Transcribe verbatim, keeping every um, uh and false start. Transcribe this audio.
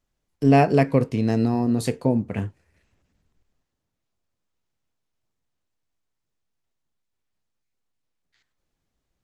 La, la cortina no, no se compra.